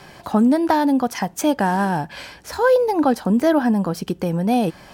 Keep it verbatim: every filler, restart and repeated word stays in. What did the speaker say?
걷는다는 것 자체가 서 있는 걸 전제로 하는 것이기 때문에